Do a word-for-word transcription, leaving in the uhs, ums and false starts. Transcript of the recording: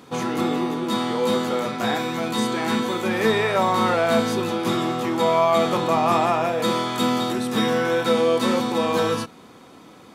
True, your commandments stand, for they are absolute. You are the light.